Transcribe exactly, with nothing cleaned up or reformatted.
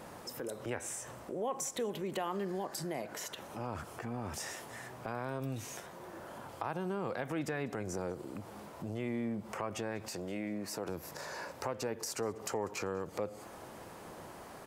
Philip. Yes. What's still to be done and what's next? Oh, God. Um, I don't know. Every day brings a new project, a new sort of project stroke torture, but